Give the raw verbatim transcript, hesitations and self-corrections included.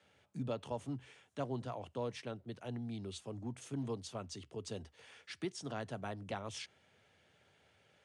übertroffen, darunter auch Deutschland mit einem Minus von gut fünfundzwanzig Prozent. Spitzenreiter beim Gas